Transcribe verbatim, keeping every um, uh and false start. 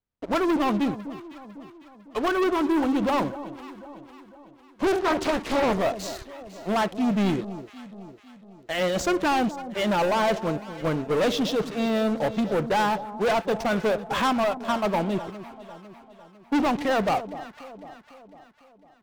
What are we going to do? What are we going to do when you're gone? Who's going to take care of us like you did? And sometimes in our lives, when, when relationships end or people die, we're out there trying to figure out, how am I, how am I going to make it? Who's going to care about me?